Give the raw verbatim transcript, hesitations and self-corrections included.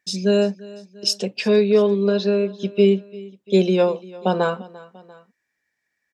işte, köy yolları gibi geliyor bana.